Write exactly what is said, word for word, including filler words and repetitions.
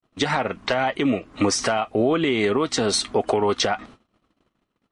jihar ta Imo, Mister Wole Rochas Okorocha